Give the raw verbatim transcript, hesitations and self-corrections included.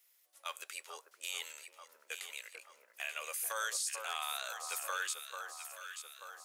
of the people in the community. And I know the first, uh, the first, the first, the first, the first